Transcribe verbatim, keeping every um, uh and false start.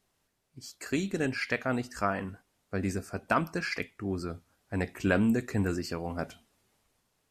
Ich kriege den Stecker nicht rein, weil diese verdammte Steckdose eine klemmende Kindersicherung hat.